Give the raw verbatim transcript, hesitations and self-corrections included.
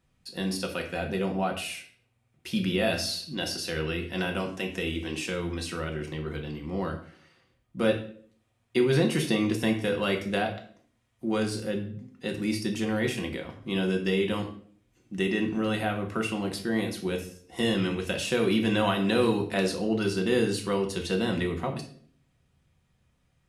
and stuff like that. They don't watch P B S necessarily, and I don't think they even show Mister Rogers' Neighborhood anymore. But it was interesting to think that like that was a, at least a generation ago, you know, that they don't, they didn't really have a personal experience with him and with that show, even though I know as old as it is relative to them, they would probably